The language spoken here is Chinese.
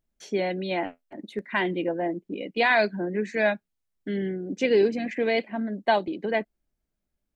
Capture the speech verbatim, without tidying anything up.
切面去看这个问题。第二个可能就是，嗯，这个游行示威他们到底都在